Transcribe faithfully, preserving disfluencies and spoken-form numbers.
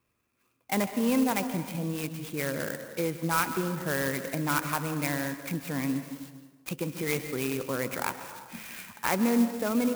And a theme that I continue to hear is not being heard and not having their concerns taken seriously or addressed. I've known so many